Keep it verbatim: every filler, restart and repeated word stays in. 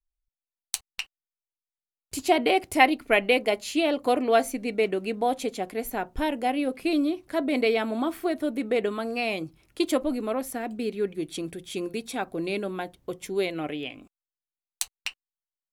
Tich adek tarik pradek gachiel kor lwasi dhi bedo gi boche chakre saa apar gariyo okinyi, ka bende yamo mafuetho dhi bedo mang'eny kichopo gimoro saa abiriyo odiechieng' to chieng' dhi chako neno ma ochwe norieny.